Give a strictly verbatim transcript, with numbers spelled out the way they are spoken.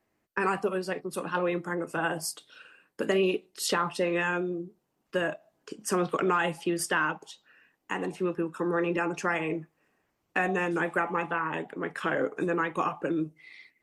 and I thought it was like some sort of Halloween prank at first, but then he shouting um, that someone's got a knife, he was stabbed, and then a few more people come running down the train, and then I grabbed my bag and my coat, and then I got up and